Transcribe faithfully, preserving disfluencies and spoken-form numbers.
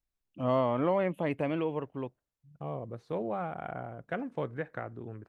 اه اللي هو ينفع يتعمل له اوفر كلوك. اه بس هو كلام فاضي، ضحك على الدقون.